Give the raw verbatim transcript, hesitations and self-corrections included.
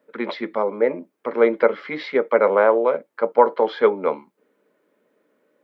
principalment per la interfície paral·lela que porta el seu nom.